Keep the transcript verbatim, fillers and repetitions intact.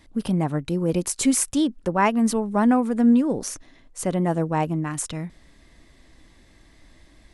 "We can never do it. It's too steep. The wagons will run over the mules," said another wagon master.